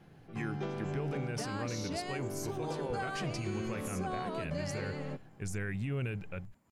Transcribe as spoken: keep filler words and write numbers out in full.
You're you're building this and running the display. But what's your production team look like on the back end? Is there is there you and a, a